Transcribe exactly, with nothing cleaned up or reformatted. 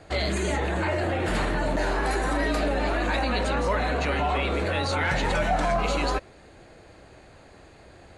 I think it's important to join debate because you're actually talking about issues that